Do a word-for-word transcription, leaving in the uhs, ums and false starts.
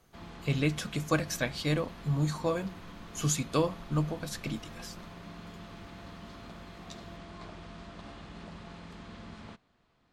El hecho que fuera extranjero y muy joven suscitó no pocas críticas.